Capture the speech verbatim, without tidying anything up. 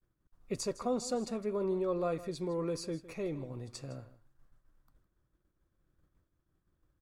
It's a constant everyone in your life is more or less okay monitor.